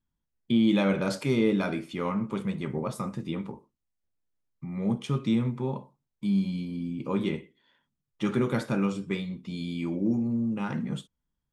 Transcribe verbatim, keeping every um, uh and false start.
Y la verdad es que la adicción pues me llevó bastante tiempo, mucho tiempo y oye, yo creo que hasta los veintiún años.